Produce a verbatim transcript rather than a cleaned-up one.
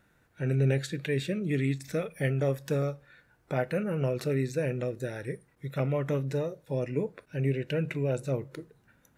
and in the next iteration you reach the end of the pattern and also reach the end of the array. You come out of the for loop and you return true as the output.